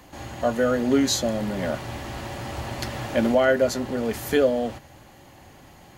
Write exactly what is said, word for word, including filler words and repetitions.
are very loose on there, and the wire doesn't really fill